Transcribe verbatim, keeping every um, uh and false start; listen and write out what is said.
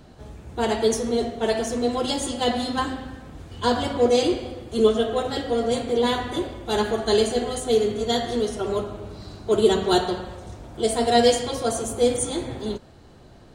para que, su, para que su memoria siga viva, hable por él y nos recuerde el poder del arte para fortalecer nuestra identidad y nuestro amor por Irapuato. Les agradezco su asistencia y